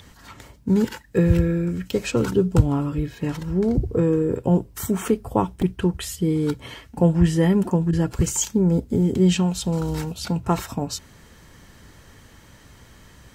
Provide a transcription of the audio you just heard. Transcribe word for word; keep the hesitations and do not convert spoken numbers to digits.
Mais euh, quelque chose de bon arrive vers vous. Euh, on vous fait croire plutôt que c'est qu'on vous aime, qu'on vous apprécie, mais les gens sont, sont pas francs.